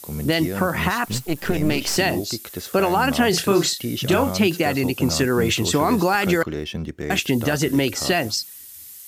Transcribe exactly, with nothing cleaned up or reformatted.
then perhaps it could make sense. But a lot of times folks don't take that into consideration. So I'm glad your question, does it make sense?